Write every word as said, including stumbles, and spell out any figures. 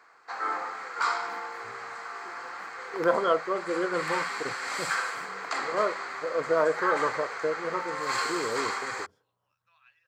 Déjame actuar que viene el monstruo. No, o sea, eso, los absterios no tenían frío ahí, entonces.